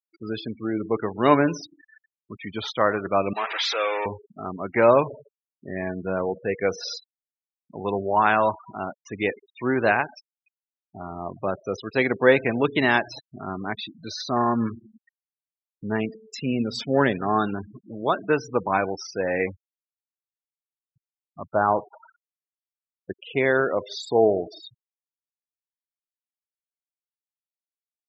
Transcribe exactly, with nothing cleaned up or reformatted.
exposition through the book of Romans, which we just started about a month or so um, ago, and uh, will take us a little while uh, to get through that. Uh, but uh, so we're taking a break and looking at um, actually just Psalm nineteen this morning on what does the Bible say about the care of souls.